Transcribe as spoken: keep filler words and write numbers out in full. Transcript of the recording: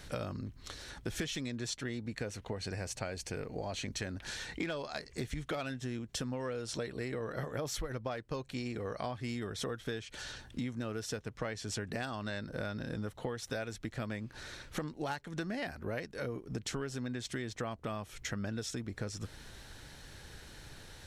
um, the fishing industry because, of course, it has ties to Washington. You know, if you've gone into Tamura's lately or, or elsewhere to buy poke or ahi or swordfish, you've noticed that the prices are down, and, and, and of course, that is becoming from lack of demand, right? Uh, the tourism industry has dropped off tremendously because of the